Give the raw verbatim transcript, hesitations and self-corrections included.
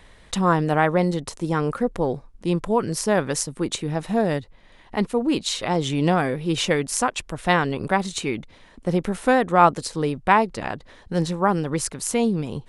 time that I rendered to the young cripple, the important service of which you have heard, and for which, as you know, he showed such profound ingratitude that he preferred rather to leave Baghdad than to run the risk of seeing me.